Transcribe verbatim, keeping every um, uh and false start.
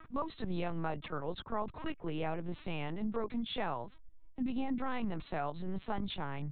Most of the young mud turtles crawled quickly out of the sand and broken shells and began drying themselves in the sunshine.